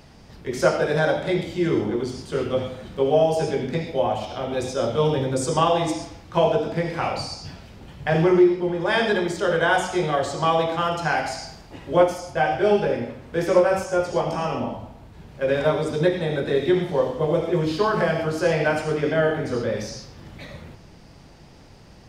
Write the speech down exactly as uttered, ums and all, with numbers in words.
except that it had a pink hue. It was sort of the, the walls had been pink washed on this uh, building, and the Somalis called it the Pink House. And when we, when we landed and we started asking our Somali contacts, what's that building? They said, oh, that's, that's Guantanamo. And then that was the nickname that they had given for it. But what, it was shorthand for saying that's where the Americans are based.